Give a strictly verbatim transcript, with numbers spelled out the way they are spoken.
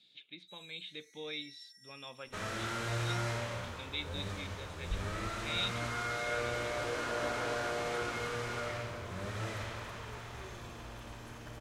principalmente depois de uma nova administração. Então, desde dois mil e dezessete